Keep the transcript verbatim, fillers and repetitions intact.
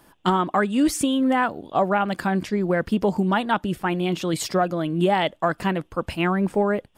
Um, are you seeing that around the country where people who might not be financially struggling yet are kind of preparing for it?